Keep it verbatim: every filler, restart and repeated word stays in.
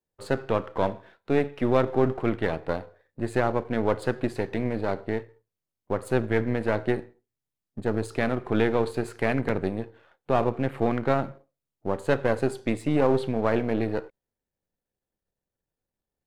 WhatsApp dot com तो एक Q R code खुल के आता है, जिसे आप अपने व्हाट्सएप की सेटिंग में जाके, व्हाट्सएप वेब में जाके जब स्कैनर खुलेगा उससे स्कैन कर देंगे तो आप अपने फ़ोन का WhatsApp S S P C या उस मोबाइल में ले जा